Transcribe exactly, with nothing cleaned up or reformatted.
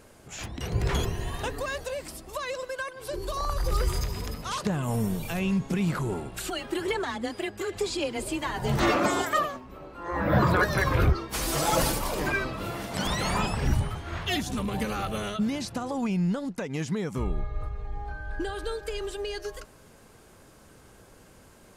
A Quantrix vai eliminar-nos a todos! Estão em perigo. Foi programada para proteger a cidade. Isto não me agrada. Neste Halloween não tenhas medo. Nós não temos medo de...